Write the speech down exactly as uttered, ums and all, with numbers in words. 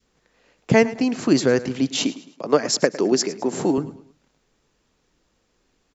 Canteen food is relatively cheap, but not expect to always get good food.